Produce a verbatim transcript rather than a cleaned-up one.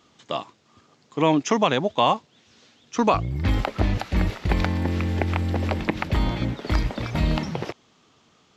그럼 출발해 볼까? 출발!